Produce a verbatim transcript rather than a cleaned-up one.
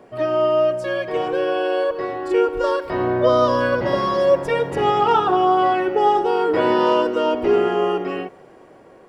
Go together to pluck one mountain time all around the blooming